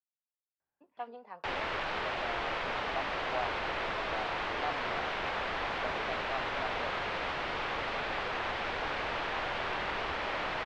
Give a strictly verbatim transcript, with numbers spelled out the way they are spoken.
Trong những tháng cuối năm vừa qua và cuối năm là có những cảnh quan năng lượng.